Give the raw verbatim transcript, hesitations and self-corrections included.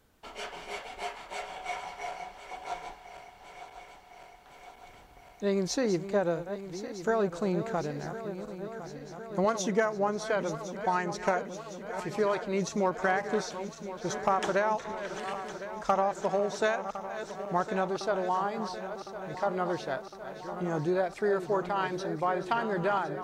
And you can see you've got a fairly clean cut in there. And once you've got one set of lines cut, if you feel like you need some more practice, just pop it out, cut off the whole set, mark another set of lines, and cut another set. You know, do that three or four times, and by the time you're done,